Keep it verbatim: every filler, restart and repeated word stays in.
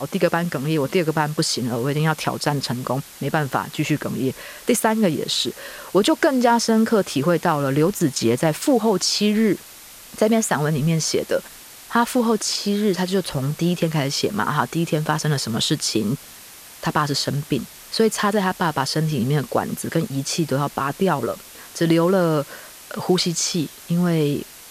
第一个班哽咽，我第二个班不行了，我一定要挑战成功，没办法继续哽咽。第三个也是，我就更加深刻体会到了刘子杰在父后七日在那篇散文里面写的，他父后七日他就从第一天开始写嘛，哈，第一天发生了什么事情，他爸是生病，所以插在他爸爸身体里面的管子跟仪器都要拔掉了，只留了呼吸器，因为